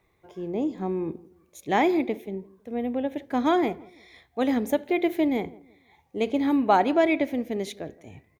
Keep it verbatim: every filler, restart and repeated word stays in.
کہ نہیں ہم لائے ہیں ٹفن. تو میں نے بولا پھر کہاں ہیں؟ بولے ہم سب کے ٹفن ہیں لیکن ہم باری باری ٹفن فنش کرتے ہیں.